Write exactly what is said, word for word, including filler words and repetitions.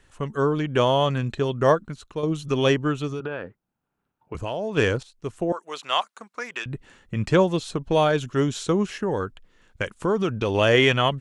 from early dawn until darkness closed the labors of the day. With all this, the fort was not completed until the supplies grew so short that further delay and